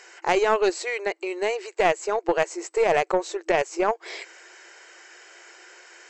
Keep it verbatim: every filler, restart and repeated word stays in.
ayant reçu une, une invitation pour assister à la consultation